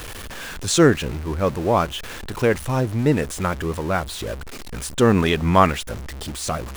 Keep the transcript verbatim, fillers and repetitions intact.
The surgeon, who held the watch, declared five minutes not to have elapsed yet, and sternly admonished them to keep silent.